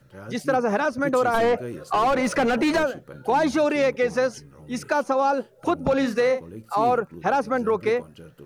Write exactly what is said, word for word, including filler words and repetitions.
जिस तरह से हैरासमेंट हो रहा है और इसका नतीजा ख्वाहिश हो रही है केसेस, इसका सवाल खुद पुलिस दे और हैरासमेंट रोके।